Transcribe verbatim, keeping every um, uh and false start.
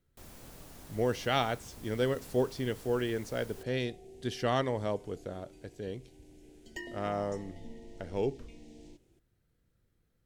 more shots. You know, they went fourteen of forty inside the paint. Deshaun will help with that, I think. Um, I hope.